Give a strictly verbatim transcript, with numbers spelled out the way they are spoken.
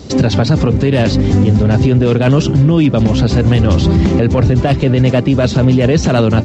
Traspasa fronteras y en donación de órganos no íbamos a ser menos. El porcentaje de negativas familiares a la donación